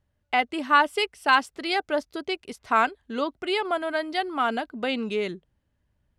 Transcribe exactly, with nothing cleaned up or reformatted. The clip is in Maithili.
ऐतिहासिक शास्त्रीय प्रस्तुतिक स्थान लोकप्रिय मनोरञ्जन मानक बनि गेल।